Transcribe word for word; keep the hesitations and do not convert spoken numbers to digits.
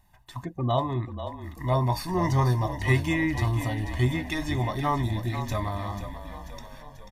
좋겠다. 나는 나는 막 수능 전에 막 백 일 전사, 백 일 깨지고 막 이런 일들 있잖아.